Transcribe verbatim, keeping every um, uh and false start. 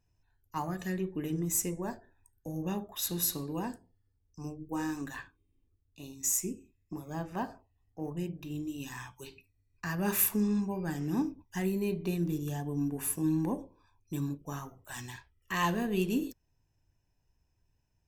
awatali kulemesebwa oba kusosolwa mu ggwanga, ensi mwe bava oba eddiini yaabwe. Abafumbo bano balina eddembe lyabwe mu bufumbo ne mu kwawukana. Ababiri